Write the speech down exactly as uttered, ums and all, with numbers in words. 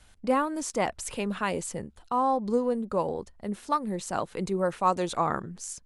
Down the steps came Hyacinth, all blue and gold, and flung herself into her father's arms.